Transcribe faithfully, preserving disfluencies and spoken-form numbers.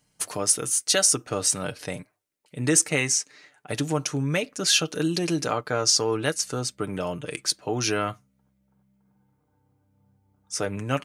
Of course, that's just a personal thing. In this case, I do want to make this shot a little darker, so let's first bring down the exposure. So I'm not